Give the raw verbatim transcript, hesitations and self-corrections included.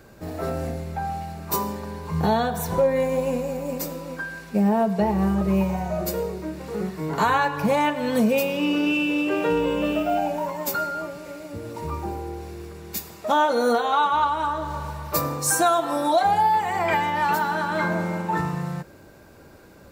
of spring about it. I can hear a lot somewhere.